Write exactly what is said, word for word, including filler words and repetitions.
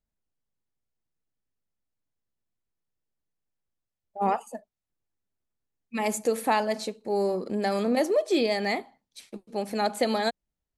Nossa, mas tu fala, tipo, não no mesmo dia, né? Tipo, um final de semana.